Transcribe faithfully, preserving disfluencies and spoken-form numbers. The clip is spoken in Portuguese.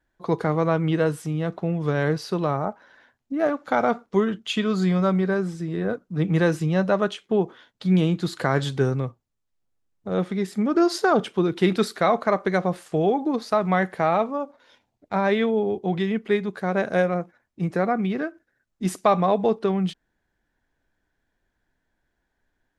colocava na mirazinha com o verso lá, e aí o cara, por tirozinho na mirazinha, mirazinha dava tipo quinhentos k de dano. Aí eu fiquei assim, meu Deus do céu, tipo, quinhentos k, o cara pegava fogo, sabe, marcava, aí o, o gameplay do cara era entrar na mira, spamar o botão